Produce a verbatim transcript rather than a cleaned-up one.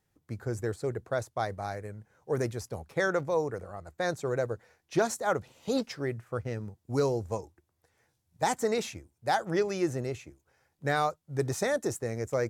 because they're so depressed by Biden, or they just don't care to vote, or they're on the fence or whatever, just out of hatred for him will vote. That's an issue. That really is an issue. Now, the DeSantis thing, it's like,